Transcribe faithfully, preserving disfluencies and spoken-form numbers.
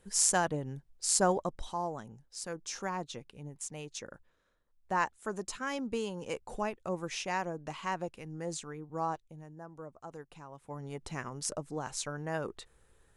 sudden, so appalling, so tragic in its nature, that for the time being it quite overshadowed the havoc and misery wrought in a number of other California towns of lesser note.